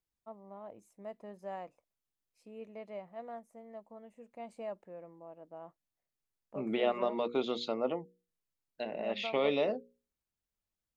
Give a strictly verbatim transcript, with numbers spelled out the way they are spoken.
Allah İsmet Özel. Şiirleri hemen seninle konuşurken şey yapıyorum bu arada. Bir yandan Bakıyorum. bakıyorsun sanırım. Bir Ee, yandan şöyle bakıyorum.